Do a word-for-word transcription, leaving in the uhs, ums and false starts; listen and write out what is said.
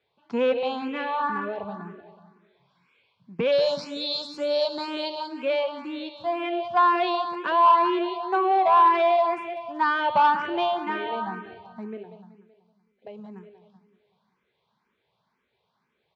Kelena Begiz hemen gelditzen zait hain nora ez nabajmena. Baimena, baimena.